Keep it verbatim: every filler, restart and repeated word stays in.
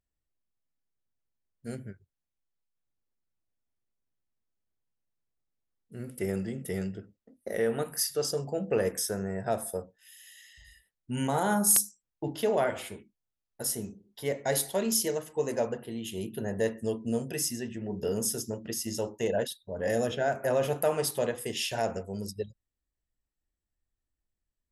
Uhum. Entendo, entendo. É uma situação complexa, né, Rafa? Mas o que eu acho, assim, que a história em si ela ficou legal daquele jeito, né? Death Note não precisa de mudanças, não precisa alterar a história. Ela já, ela já tá uma história fechada, vamos dizer.